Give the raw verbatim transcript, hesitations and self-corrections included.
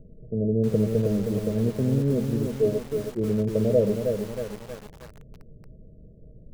Элементом экономики, экономика не имеет близкого к элементам радости.